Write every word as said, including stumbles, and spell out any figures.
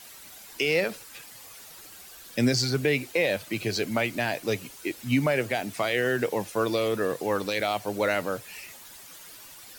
if, and this is a big if, because it might not, like, it, you might have gotten fired or furloughed or, or laid off or whatever.